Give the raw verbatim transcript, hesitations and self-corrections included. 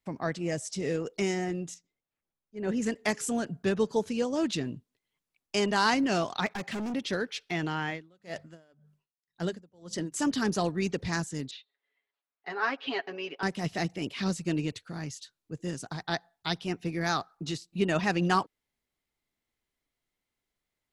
from R T S two. And, you know, he's an excellent biblical theologian. And I know I, I come into church and I look at the, I look at the bulletin, and sometimes I'll read the passage and I can't immediately, I, I think, how's he going to get to Christ with this? I, I, I can't figure out, just, you know, having not